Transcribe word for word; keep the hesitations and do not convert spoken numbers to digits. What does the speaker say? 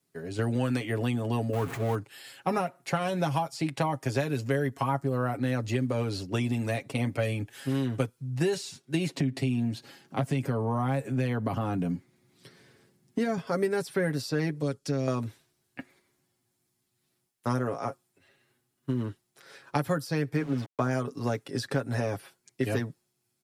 Is there one that you're leaning a little more toward? I'm not trying the hot seat talk because that is very popular right now. Jimbo is leading that campaign. Mm. But this these two teams, I think, are right there behind him. Yeah, I mean, that's fair to say, but um, I don't know. I, hmm. I've heard Sam Pittman's buyout like is cut in half if yep. they